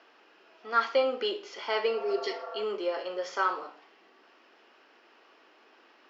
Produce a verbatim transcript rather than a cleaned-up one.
Nothing beats having rujak India in the summer.